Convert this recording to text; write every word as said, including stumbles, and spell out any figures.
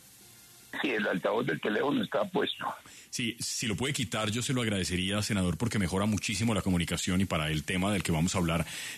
Sí, el altavoz del teléfono está puesto. Sí, si lo puede quitar yo se lo agradecería, senador, porque mejora muchísimo la comunicación y para el tema del que vamos a hablar